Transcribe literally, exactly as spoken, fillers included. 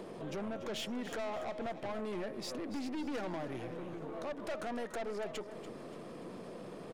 जम्मू कश्मीर का अपना पानी है, इसलिए बिजली भी हमारी है। कब तक हमें कर्जा चुक